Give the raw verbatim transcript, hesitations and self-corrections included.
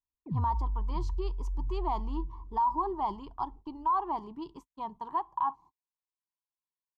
ہماچل پردیش کی Spiti valley, لاہول valley اور کنور valley بھی اس کے انترگت آتی